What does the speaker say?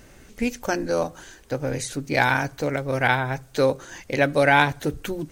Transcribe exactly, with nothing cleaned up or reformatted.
Pete, quando dopo aver studiato, lavorato, elaborato tutto